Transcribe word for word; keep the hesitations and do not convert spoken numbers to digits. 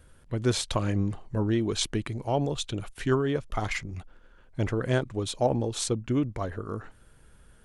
By this time Marie was speaking almost in a fury of passion, and her aunt was almost subdued by her.